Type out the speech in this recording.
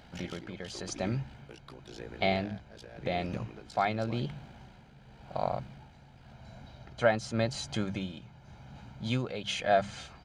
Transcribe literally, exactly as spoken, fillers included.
the repeater system, and then finally uh, transmits to the U H F